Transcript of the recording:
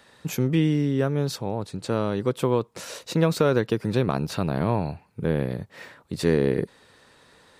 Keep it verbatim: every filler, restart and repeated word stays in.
준비하면서 진짜 이것저것 신경 써야 될 게 굉장히 많잖아요. 네. 이제